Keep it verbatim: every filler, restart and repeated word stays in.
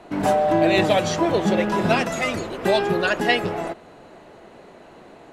And it is on swivel, so they cannot tangle. The dogs will not tangle.